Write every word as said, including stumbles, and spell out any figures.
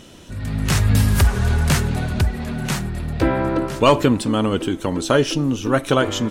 Welcome to Manawatu Conversations, Recollections